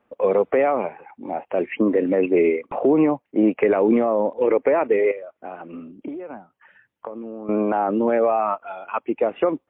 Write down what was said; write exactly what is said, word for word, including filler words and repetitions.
Europea hasta el fin del mes de junio y que la Unión Europea debe um, ir con una nueva uh, aplicación